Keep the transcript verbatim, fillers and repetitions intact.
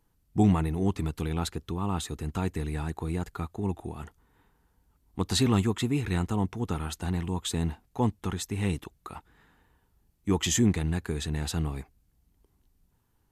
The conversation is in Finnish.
Bungmanin uutimet oli laskettu alas, joten taiteilija aikoi jatkaa kulkuaan. Mutta silloin juoksi vihreän talon puutarhasta hänen luokseen konttoristi Heitukka. Juoksi synkän näköisenä ja sanoi: